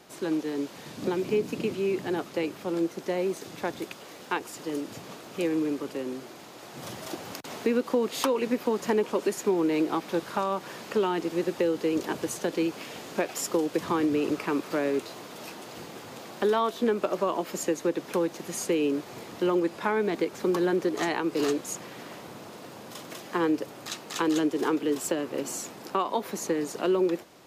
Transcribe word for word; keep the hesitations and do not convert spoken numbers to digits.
London, and I'm here to give you an update following today's tragic accident here in Wimbledon. We were called shortly before ten o'clock this morning after a car collided with a building at the Study Prep School behind me in Camp Road. A large number of our officers were deployed to the scene, along with paramedics from the London Air Ambulance and, and London Ambulance Service. Our officers, along with